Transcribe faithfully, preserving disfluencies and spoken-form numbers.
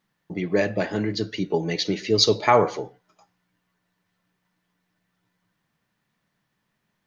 will be read by hundreds of people makes me feel so powerful.